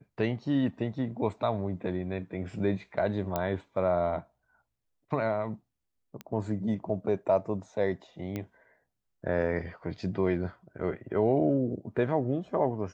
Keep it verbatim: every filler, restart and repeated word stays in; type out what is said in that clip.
tem que, tem que gostar muito ali, né? Tem que se dedicar demais pra, pra conseguir completar tudo certinho. É coisa de doido. Eu, eu teve alguns jogos